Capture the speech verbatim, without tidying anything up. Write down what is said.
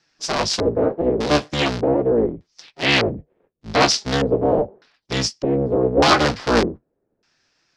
It's also got a lithium battery. And, best news of all, these things are waterproof.